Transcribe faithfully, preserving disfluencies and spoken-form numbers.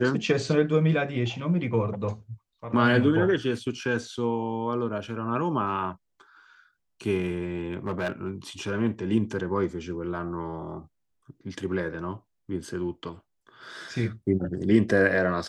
È successo nel duemiladieci, non mi ricordo. Ma nel duemiladieci è successo, allora c'era una Roma che, vabbè, sinceramente l'Inter poi fece quell'anno il triplete, no? Vinse tutto. Sì. Quindi l'Inter era una,